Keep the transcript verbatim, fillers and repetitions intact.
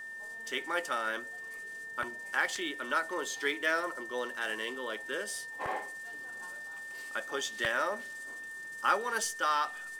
take my time. I'm actually, I'm not going straight down, I'm going at an angle like this. I push down. I want to stop